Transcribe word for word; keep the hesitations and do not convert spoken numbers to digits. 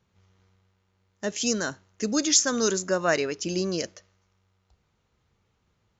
афина ты будешь со мной разговаривать или нет